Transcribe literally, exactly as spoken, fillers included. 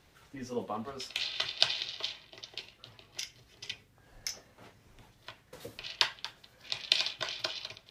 these little bumpers.